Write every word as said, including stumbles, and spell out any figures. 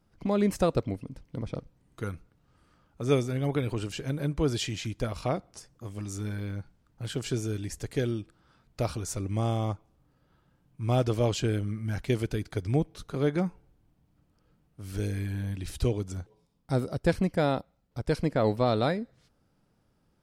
כמו ה-Lean Startup Movement, למשל. כן. אז זהו, אז אני גם כן חושב שאין אין פה איזושהי שיטה אחת, אבל זה, אני חושב שזה להסתכל תכלס על מה, מה הדבר שמעכב את ההתקדמות כרגע, ולפתור את זה. אז הטכניקה, הטכניקה האהובה עליי,